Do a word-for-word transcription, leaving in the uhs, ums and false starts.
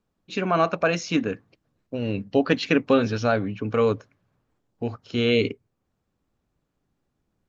tira uma nota parecida, com pouca discrepância, sabe, de um para outro. Porque